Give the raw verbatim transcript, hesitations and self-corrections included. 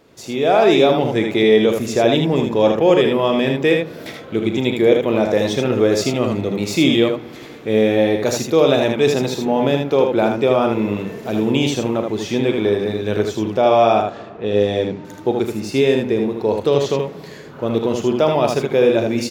necesidad, digamos, de que el oficialismo incorpore nuevamente lo que tiene que ver con la atención a los vecinos en domicilio. Eh, casi todas las empresas en ese momento planteaban al unísono una posición de que le, le resultaba eh, poco eficiente, muy costoso. Cuando consultamos acerca de las visitas